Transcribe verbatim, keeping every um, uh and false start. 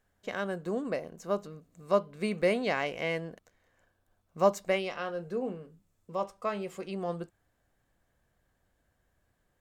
je aan het doen bent. Wat, wat, wie ben jij en wat ben je aan het doen? Wat kan je voor iemand betekenen?